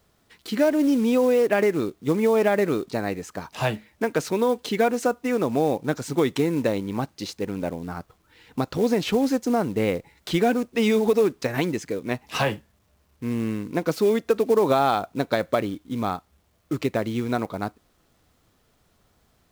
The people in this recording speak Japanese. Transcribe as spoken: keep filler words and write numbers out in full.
気軽に見終えられる、読み終えられるじゃないですか。はい、なんかその気軽さっていうのもなんかすごい現代にマッチしてるんだろうなと。まあ当然小説なんで気軽っていうほどじゃないんですけどね。はい。うん、なんかそういったところがなんかやっぱり今受けた理由なのかな。